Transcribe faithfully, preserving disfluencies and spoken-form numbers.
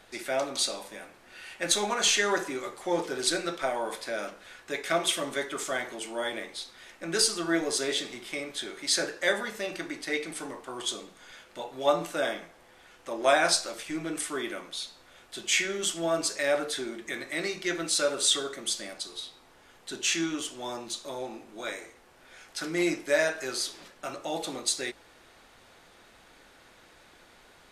he found himself in. And so I want to share with you a quote that is in The Power of Ted that comes from Viktor Frankl's writings. And this is the realization he came to. He said, everything can be taken from a person, but one thing, the last of human freedoms, to choose one's attitude in any given set of circumstances, to choose one's own way. To me, that is an ultimate statement.